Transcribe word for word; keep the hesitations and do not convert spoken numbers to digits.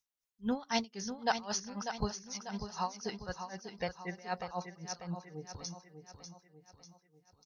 Nur eine gesunde Ausgangsposition zu Hause überzeugt Wettbewerber auf unserem Globus.